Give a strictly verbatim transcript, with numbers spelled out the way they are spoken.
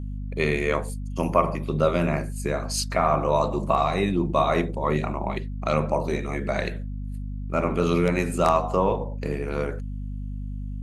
e sono partito da Venezia, scalo a Dubai, Dubai poi a Hanoi, aeroporto di Noi Bay. L'hanno preso organizzato e